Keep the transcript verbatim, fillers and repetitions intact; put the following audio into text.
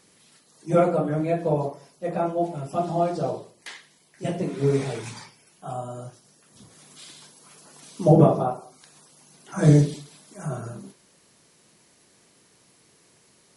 如果咁樣一個一間屋啊分開就一定會係啊冇辦法去啊